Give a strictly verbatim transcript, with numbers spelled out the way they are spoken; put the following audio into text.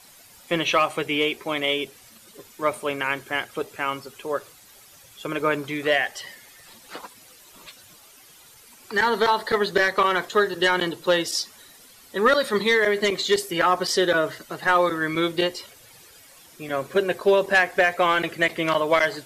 finish off with the eight point eight, roughly nine foot-pounds of torque. So I'm going to go ahead and do that. Now the valve cover's back on. I've torqued it down into place. And really from here, everything's just the opposite of, of how we removed it. You know, putting the coil pack back on and connecting all the wires.